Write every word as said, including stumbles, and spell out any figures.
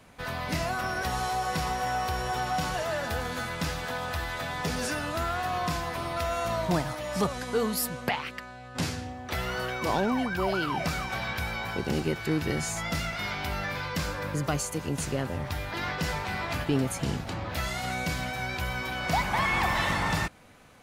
Well, look who's back. The only way we're gonna get through this is by sticking together, being a team.